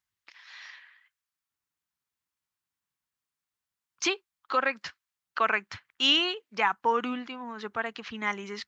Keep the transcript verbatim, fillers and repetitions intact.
Sí, correcto, correcto. Y ya por último, José, para que finalices